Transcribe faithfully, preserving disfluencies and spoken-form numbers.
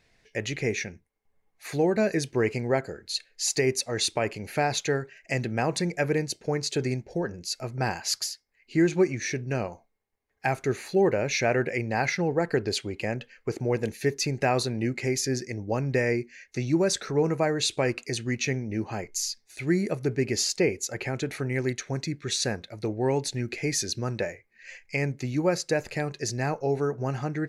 Education. Florida is breaking records, states are spiking faster, and mounting evidence points to the importance of masks. Here's what you should know. After Florida shattered a national record this weekend with more than fifteen thousand new cases in one day, the U S coronavirus spike is reaching new heights. Three of the biggest states accounted for nearly twenty percent of the world's new cases Monday, and the U S death count is now over one hundred